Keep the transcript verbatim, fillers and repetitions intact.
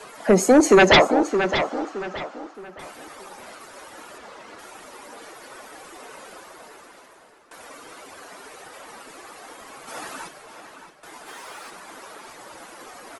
很新奇的角度。